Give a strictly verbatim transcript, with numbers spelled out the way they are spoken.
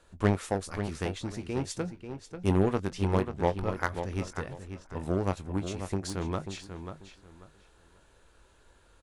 bring false accusations against her, in order that he might rob her after his death of all that of which he thinks so much?